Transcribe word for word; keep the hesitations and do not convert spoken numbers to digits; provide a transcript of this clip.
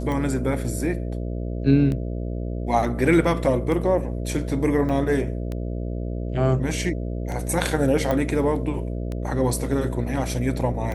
بقى نازل بقى في الزيت، امم. وعلى الجريل بقى بتاع البرجر، شلت البرجر من عليه. اه. ماشي. هتسخن العيش عليه كده برضو، حاجه بسيطه كده يكون ايه عشان يطرى معاك.